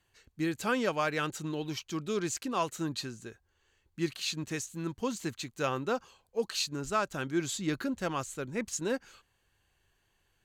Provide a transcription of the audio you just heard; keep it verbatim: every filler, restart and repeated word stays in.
Britanya varyantının oluşturduğu riskin altını çizdi. Bir kişinin testinin pozitif çıktığı anda o kişinin zaten virüsü yakın temasların hepsine